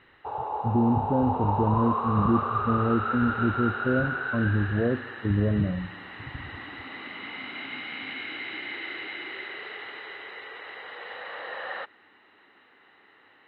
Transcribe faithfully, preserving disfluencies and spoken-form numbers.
The influence of generation beat generation literature on his work is well known.